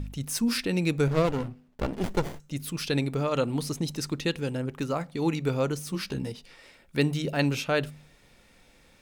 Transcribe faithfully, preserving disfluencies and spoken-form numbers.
die zuständige Behörde, dann ist das die zuständige Behörde, dann muss das nicht diskutiert werden, dann wird gesagt, jo, die Behörde ist zuständig. Wenn die einen Bescheid